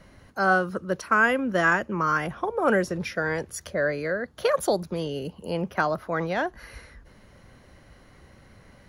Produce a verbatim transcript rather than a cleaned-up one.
of the time that my homeowner's insurance carrier canceled me in California.